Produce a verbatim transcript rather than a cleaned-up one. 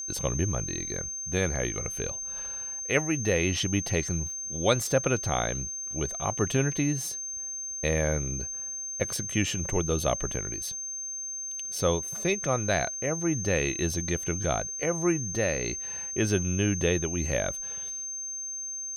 it's going to be Monday again. Then how are you going to feel? Every day should be taken one step at a time with opportunities and execution toward those opportunities. So think on that. Every day is a gift of God. Every day is a new day that we have.